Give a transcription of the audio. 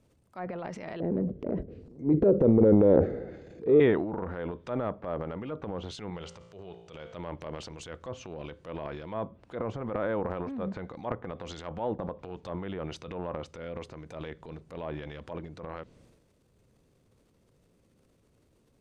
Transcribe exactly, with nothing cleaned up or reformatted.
kaikenlaisia elementtejä. Mitä tämmöinen e-urheilu tänä päivänä, millä tavoin se sinun mielestä puhuttelee tämän päivän semmoisia kasuaalipelaajia? Mä kerron sen verran e-urheilusta, mm-hmm. että sen markkinat on siis ihan valtavat, puhutaan miljoonista dollareista ja eurosta, mitä liikkuu nyt pelaajien ja palkintorahojen